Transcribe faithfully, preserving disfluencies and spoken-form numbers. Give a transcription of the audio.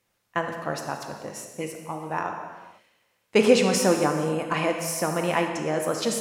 And of course, that's what this is all about. Vacation was so yummy. I had so many ideas. Let's just